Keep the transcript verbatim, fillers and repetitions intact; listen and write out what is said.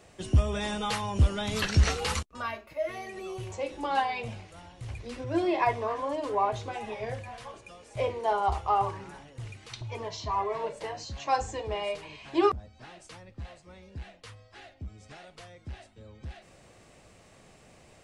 My curly. Take my. You really. I normally wash my hair in the um in the shower with this. Trust me. You know.